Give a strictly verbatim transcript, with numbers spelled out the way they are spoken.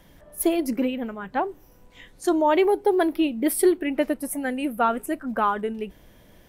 Sage green అనమాట. So body మొత్తం మనకి డిజిటల్ ప్రింట్ అయితే వచ్చేసిందండి. Wow, it's like garden leak